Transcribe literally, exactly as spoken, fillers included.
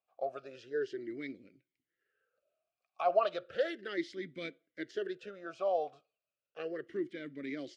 over these years in New England. I want to get paid nicely, but at seventy-two years old, I want to prove to everybody else